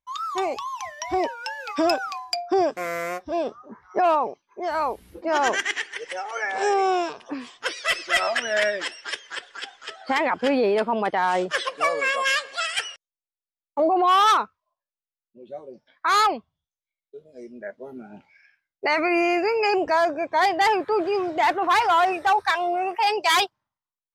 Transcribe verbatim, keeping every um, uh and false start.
哼哼哼哼，有有有，cháu này, cháu này. Sáng gặp cái gì đâu không mà trời. Không có mua. Mua sao đi? Không. Tướng Nghiêm đẹp quá mà. Đẹp thì Tướng Nghiêm cỡ cỡ đây tôi đẹp là phải rồi, đâu cần khen chạy.